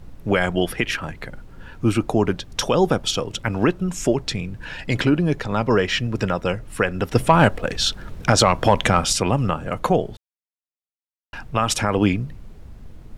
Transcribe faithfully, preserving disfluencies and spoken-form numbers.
Werewolf Hitchhiker, who's recorded twelve episodes and written fourteen, including a collaboration with another friend of the fireplace, as our podcast's alumni are called. Last Halloween,